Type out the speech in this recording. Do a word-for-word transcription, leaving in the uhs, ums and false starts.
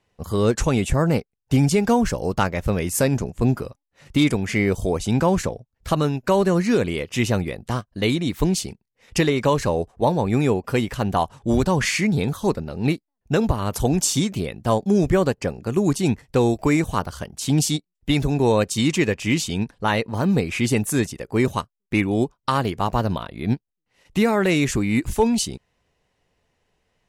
和创业圈内顶尖高手大概分为三种风格。第一种是火型高手，他们高调热烈，志向远大，雷厉风行。这类高手往往拥有可以看到五到十年后的能力，能把从起点到目标的整个路径都规划得很清晰，并通过极致的执行来完美实现自己的规划，比如阿里巴巴的马云。第二类属于风型，